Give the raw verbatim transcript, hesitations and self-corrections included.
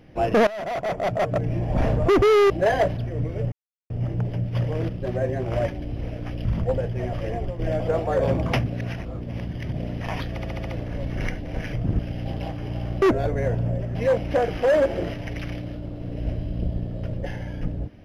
Right here on the right. Hold that thing up there. Yeah, jump right in. Right over here. You have to try to pull it.